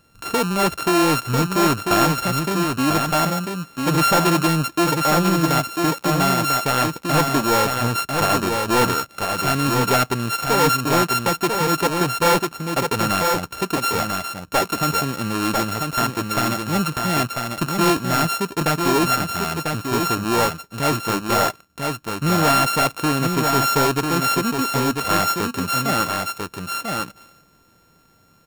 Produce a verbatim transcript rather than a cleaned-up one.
Could North Korea's nuclear bomb testing be the problem? The Decided Against is only about fifty miles south of the world's most crowded border. Chinese and Japanese tourists were expected to make up the bulk of international ticket sales, but tension in the region has prompted China and Japan to create massive evacuation plans in case the war does break out. Meanwhile, South Korean officials say that there shouldn't be any cause for concern.